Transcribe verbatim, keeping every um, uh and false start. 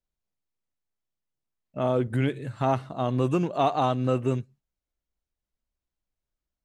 Aa, güne ha anladın mı? A- anladın.